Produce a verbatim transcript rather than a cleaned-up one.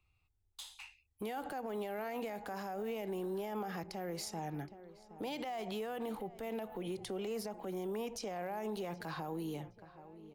Nyoka mwenye rangi ya kahawia ni mnyama hatari sana. Mida ya jioni hupenda kujituliza kwenye miti ya rangi ya kahawia.